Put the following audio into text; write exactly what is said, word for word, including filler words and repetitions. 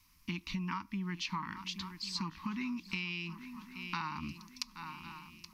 it cannot be recharged. So putting a um,